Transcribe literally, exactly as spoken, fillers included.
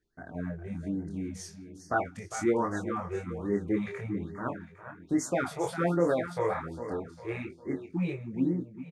eh, di, di spartizione, no, del, del clima, si sta spostando verso l'alto e, e quindi